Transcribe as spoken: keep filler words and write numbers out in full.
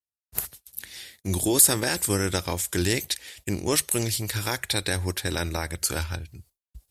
Großer Wert wurde darauf gelegt, den ursprünglichen Charakter der Hotellanlage zu erhalten.